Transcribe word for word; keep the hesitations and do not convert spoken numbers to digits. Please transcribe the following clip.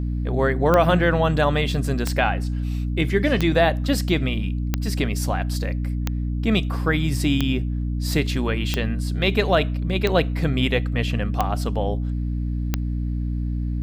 We're, we're one hundred one Dalmatians in disguise. If you're gonna do that, just give me, just give me slapstick. Give me crazy situations. Make it like, make it like comedic Mission Impossible.